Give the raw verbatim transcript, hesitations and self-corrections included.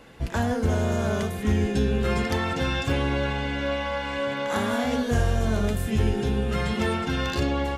I love you. I love you.